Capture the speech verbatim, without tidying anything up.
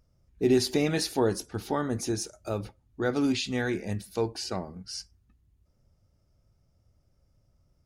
It is famous for its performances of revolutionary and folk songs.